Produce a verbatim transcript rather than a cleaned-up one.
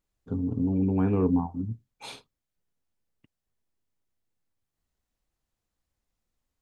Então, não, não é normal, né?